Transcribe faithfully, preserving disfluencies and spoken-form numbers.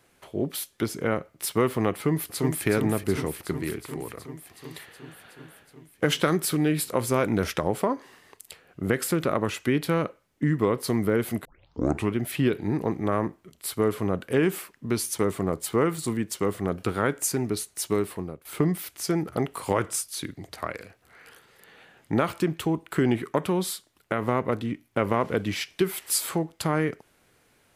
Propst, bis er zwölfhundertfünf zum Verdener Bischof gewählt wurde. Er stand zunächst auf Seiten der Staufer, wechselte aber später über zum Welfen Otto der Vierte und nahm zwölfhundertelf bis zwölfhundertzwölf sowie zwölfhundertdreizehn bis zwölfhundertfünfzehn an Kreuzzügen teil. Nach dem Tod König Ottos erwarb er die, erwarb er die Stiftsvogtei